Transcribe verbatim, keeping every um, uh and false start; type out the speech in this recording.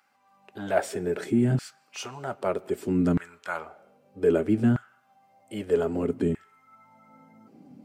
Las energías son una parte fundamental de la vida y de la muerte.